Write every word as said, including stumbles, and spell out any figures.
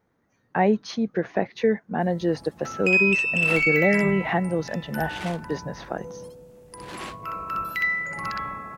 Aichi Prefecture manages the facilities and regularly handles international business flights.